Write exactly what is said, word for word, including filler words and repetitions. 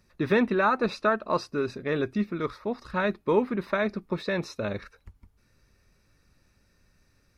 De ventilator start als de relatieve luchtvochtigheid boven de vijftig procent stijgt.